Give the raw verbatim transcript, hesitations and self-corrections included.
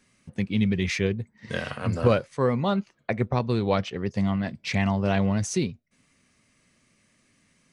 don't think anybody should. Yeah, I'm not. But for a month, I could probably watch everything on that channel that I want to see.